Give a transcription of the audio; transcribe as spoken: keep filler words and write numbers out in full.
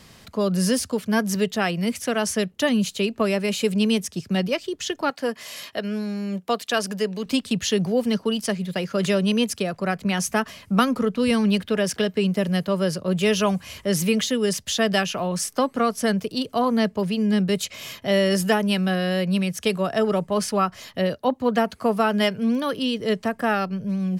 Od zysków nadzwyczajnych coraz częściej pojawia się w niemieckich mediach i przykład podczas gdy butiki przy głównych ulicach, i tutaj chodzi o niemieckie akurat miasta, bankrutują, niektóre sklepy internetowe z odzieżą zwiększyły sprzedaż o sto procent i one powinny być zdaniem niemieckiego europosła opodatkowane. No i taka